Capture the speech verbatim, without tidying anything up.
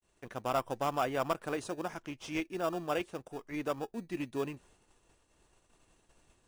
Inka Barack Obama ayaa mar kale isaguna xaqiijiyay inaanu Mareykanku ciidamo u diri doonin